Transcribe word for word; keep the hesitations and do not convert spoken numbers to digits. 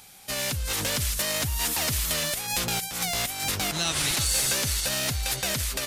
Lovely.